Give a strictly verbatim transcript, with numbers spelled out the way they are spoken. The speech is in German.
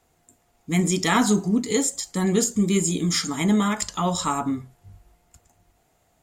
Wenn sie da so gut ist, dann müssten wir sie im Schweinemarkt auch haben.